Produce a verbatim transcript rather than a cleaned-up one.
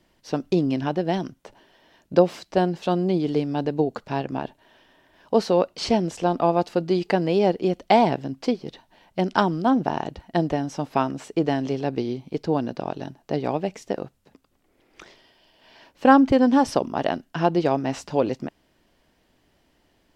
som ingen hade vänt, doften från nylimmade bokpärmar och så känslan av att få dyka ner i ett äventyr, en annan värld än den som fanns i den lilla by i Tornedalen där jag växte upp. Fram till den här sommaren hade jag mest hållit mig